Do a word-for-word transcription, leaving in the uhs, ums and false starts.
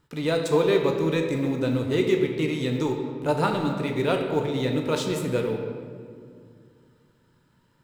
ಪ್ರಿಯ ಛೋಲೆ ಭಟೂರೆ ತಿನ್ನುವುದನ್ನು ಹೇಗೆ ಬಿಟ್ಟಿರಿ ಎಂದು ಪ್ರಧಾನಮಂತ್ರಿ ವಿರಾಟ್ ಕೊಹ್ಲಿಯನ್ನು ಪ್ರಶ್ನಿಸಿದರು.